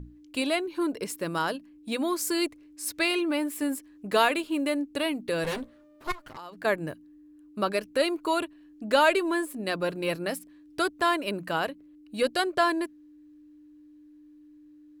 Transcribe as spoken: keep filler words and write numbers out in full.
کِلیٚن ہُنٛد اِستعمال یِمو سۭتۍ سٕپیلمین سٕنٛزِ گاڑِ ہٕنٛدٮ۪ن ترٛیٚن ٹٲرن پھۄکھ آو کڑنہٕ، مگر تٔمۍ کوٚر گاڑِ منٛزٕ نٮ۪بر نیرنس توٚتانۍ اِنکار یوٚتن تانۍ نہٕ